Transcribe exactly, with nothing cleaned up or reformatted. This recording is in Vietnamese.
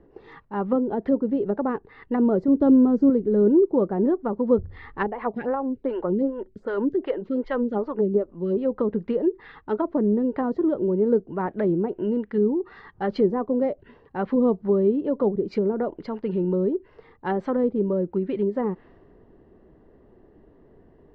À, vâng, à, thưa quý vị và các bạn, nằm ở trung tâm uh, du lịch lớn của cả nước và khu vực, à, Đại học Hạ Long, tỉnh Quảng Ninh sớm thực hiện phương châm giáo dục nghề nghiệp với yêu cầu thực tiễn, à, góp phần nâng cao chất lượng nguồn nhân lực và đẩy mạnh nghiên cứu, à, chuyển giao công nghệ à, phù hợp với yêu cầu của thị trường lao động trong tình hình mới. À, sau đây thì mời quý vị thính giả